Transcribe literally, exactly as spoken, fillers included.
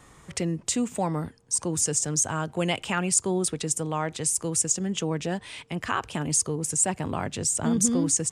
In two former school systems, uh, Gwinnett County Schools, which is the largest school system in Georgia, and Cobb County Schools, the second largest um, mm-hmm. school system.